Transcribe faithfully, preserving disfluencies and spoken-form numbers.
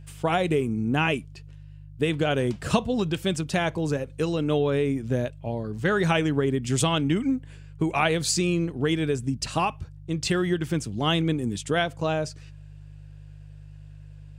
Friday night. They've got a couple of defensive tackles at Illinois that are very highly rated. Jerzon Newton, who I have seen rated as the top interior defensive lineman in this draft class.